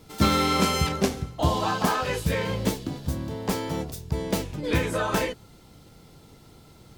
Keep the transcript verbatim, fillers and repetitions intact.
On va pas rester les oreilles.